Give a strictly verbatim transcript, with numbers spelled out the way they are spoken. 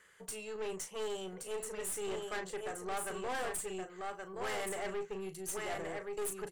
do you maintain intimacy and friendship and love and loyalty when everything you do together is